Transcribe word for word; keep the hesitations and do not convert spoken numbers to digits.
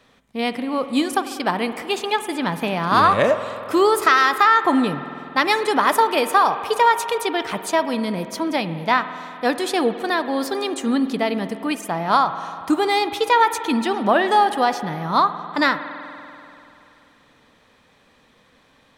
예, 그리고 윤석 씨 말은 크게 신경 쓰지 마세요. 예? 구사사공님. 남양주 마석에서 피자와 치킨집을 같이 하고 있는 애청자입니다. 열두 시에 오픈하고 손님 주문 기다리며 듣고 있어요. 두 분은 피자와 치킨 중 뭘 더 좋아하시나요? 하나,